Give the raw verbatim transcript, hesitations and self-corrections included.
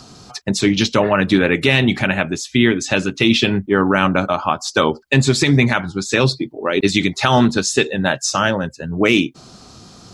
And so you just don't want to do that again. You kind of have this fear, this hesitation. You're around a, a hot stove. And so same thing happens with salespeople, right? Is you can tell them to sit in that silence and wait.